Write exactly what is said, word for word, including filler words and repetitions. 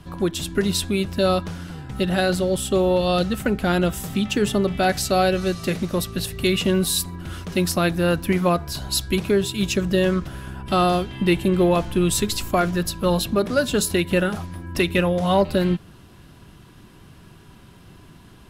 which is pretty sweet. Uh, it has also uh, different kind of features on the back side of it, technical specifications, things like the three watt speakers, each of them. Uh, they can go up to sixty-five decibels, but let's just take it, uh, take it all out and